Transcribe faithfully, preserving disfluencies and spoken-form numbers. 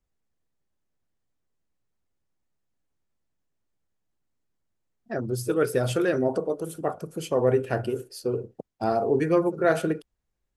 হ্যাঁ, বুঝতে পারছি। আসলে মত পার্থক্য পার্থক্য সবারই থাকে। So, আর অভিভাবকরা আসলে